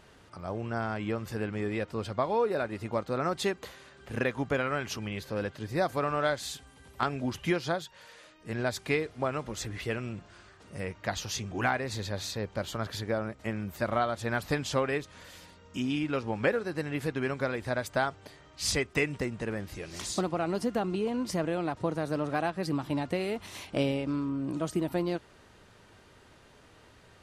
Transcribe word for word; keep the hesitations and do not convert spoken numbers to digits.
A la una y once del mediodía todo se apagó y a las diez y cuarto de la noche recuperaron el suministro de electricidad. Fueron horas angustiosas en las que, bueno, pues se vivieron eh, casos singulares, esas eh, personas que se quedaron encerradas en ascensores, y los bomberos de Tenerife tuvieron que realizar hasta setenta intervenciones. Bueno, por la noche también se abrieron las puertas de los garajes, imagínate, eh, los cinefeños